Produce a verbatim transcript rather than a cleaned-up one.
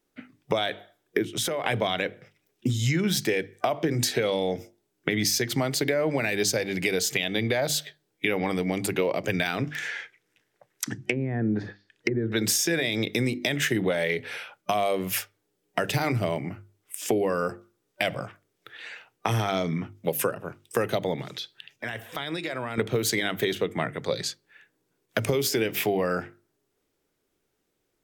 But it, so I bought it, used it up until maybe six months ago when I decided to get a standing desk, you know, one of the ones that go up and down. And it has been sitting in the entryway of our townhome forever. Um, well, forever, for a couple of months. And I finally got around to posting it on Facebook Marketplace. I posted it for